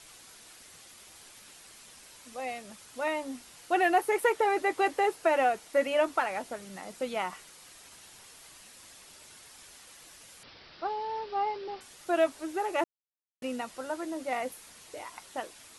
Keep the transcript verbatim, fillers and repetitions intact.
Bueno, bueno. Bueno, no sé exactamente cuánto es, pero te dieron para gasolina, eso ya. Oh, bueno, pero pues era gasolina, por lo menos ya es, ya, salvo.